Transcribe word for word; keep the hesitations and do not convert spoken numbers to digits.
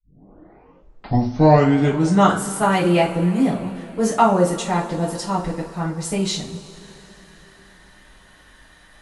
provided it was not society at the mill, was always attractive as a topic of conversation.